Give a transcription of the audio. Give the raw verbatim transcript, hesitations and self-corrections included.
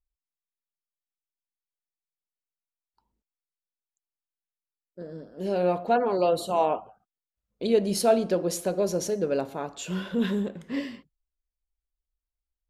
Mm, allora, qua non lo so. Io di solito questa cosa, sai dove la faccio?